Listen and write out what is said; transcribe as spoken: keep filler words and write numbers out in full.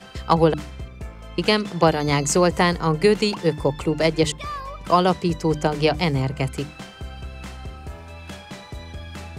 ahol igen, Baranyák Zoltán, a Gödi Ökoklub Egyesület alapító tagja, energetik.